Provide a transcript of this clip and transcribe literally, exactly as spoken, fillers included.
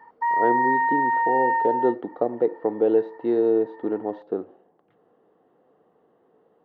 I'm waiting for Kendall to come back from Balestier Student Hostel.